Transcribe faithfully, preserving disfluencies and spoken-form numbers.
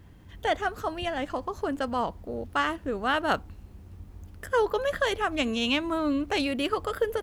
แต่ถ้าเขามีอะไรเขาก็ควรจะบอกกูป่ะหรือว่าแบบเขาก็ไม่เคยทำอย่างนี้ไงมึงแต่อยู่ดีเขาก็ขึ้นส